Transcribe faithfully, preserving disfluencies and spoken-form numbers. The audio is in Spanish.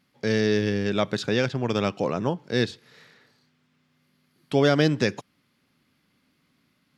eh, la pescadilla que se muerde la cola, ¿no? Es, tú obviamente